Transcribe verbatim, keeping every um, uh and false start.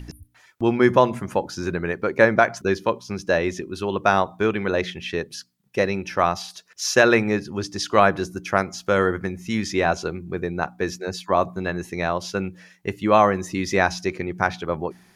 We'll move on from Foxes in a minute, but going back to those Foxtons days, it was all about building relationships, getting trust. Selling is, was described as the transfer of enthusiasm within that business rather than anything else. And if you are enthusiastic and you're passionate about what